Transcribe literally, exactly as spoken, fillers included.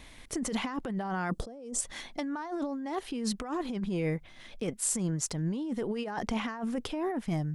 since it happened on our place, and my little nephews brought him here. It seems to me that we ought to have the care of him."